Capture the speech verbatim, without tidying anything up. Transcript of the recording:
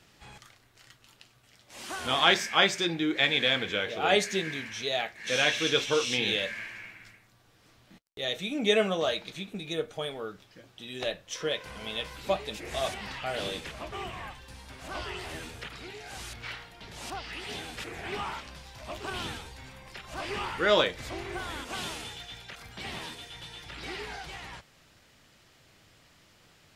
No, ice ice didn't do any damage, actually. Yeah, ice didn't do jack. It actually just hurt me. Shit. Yeah, if you can get him to, like, if you can get a point where to do that trick, I mean, it fucked him up entirely. Really?